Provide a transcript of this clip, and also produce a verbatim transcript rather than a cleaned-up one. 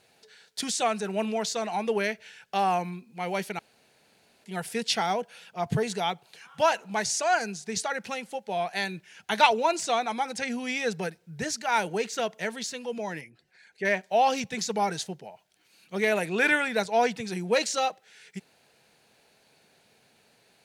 two sons and one more son on the way. Um, my wife and I, our fifth child, uh, praise God. But my sons, they started playing football, and I got one son. I'm not going to tell you who he is, but this guy wakes up every single morning, okay? All he thinks about is football, okay? Like, literally, that's all he thinks. He wakes up, he